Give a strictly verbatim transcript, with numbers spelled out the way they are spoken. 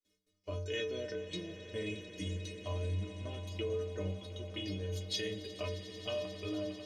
Whatever you may think, I'm not your dog to be left chained up.